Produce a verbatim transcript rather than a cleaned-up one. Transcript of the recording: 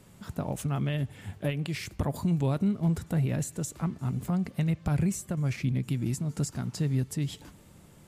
nach der Aufnahme eingesprochen worden und daher ist das am Anfang eine Barista-Maschine gewesen und das Ganze wird sich